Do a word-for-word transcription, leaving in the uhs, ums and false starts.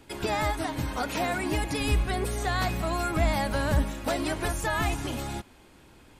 Together, I'll carry you deep inside forever when you're beside me.